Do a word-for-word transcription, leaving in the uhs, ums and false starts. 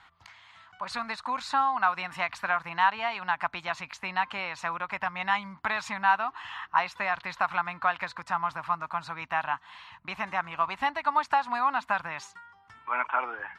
Pues un discurso, una audiencia extraordinaria y una Capilla Sixtina que seguro que también ha impresionado a este artista flamenco al que escuchamos de fondo con su guitarra. Vicente Amigo. Vicente, ¿cómo estás? Muy buenas tardes. Buenas tardes.